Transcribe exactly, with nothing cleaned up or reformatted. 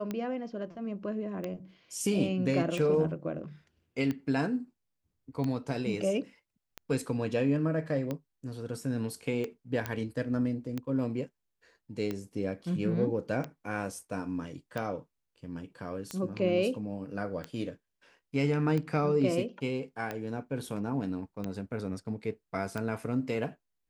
Colombia a Venezuela también puedes viajar en, Sí, en de carro, si no hecho, recuerdo. el plan como tal ¿Ok? es, pues como ella vive en Maracaibo, nosotros tenemos que viajar internamente en Colombia desde aquí de Ujú. Bogotá hasta Maicao, que Maicao es más Ok, o menos como La Guajira. Y allá en Maicao ok. dice que hay una persona, bueno, conocen personas como que pasan la frontera